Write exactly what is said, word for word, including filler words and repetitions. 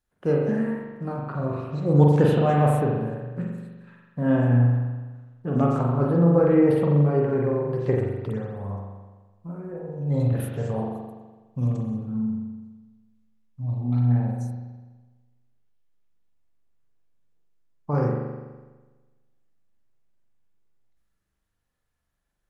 ってなんか思ってしまいますよね。ええ。でもなんか味のバリエーションがいろいろ出てるっていうのは、えーいいんですけど、うん、うんね、はい。